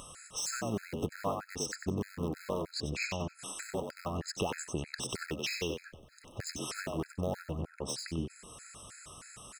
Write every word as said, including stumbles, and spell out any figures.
Finally, the brightness of the moon rose and shone full on its ghastly and distorted shape, as if fed with morning or sea.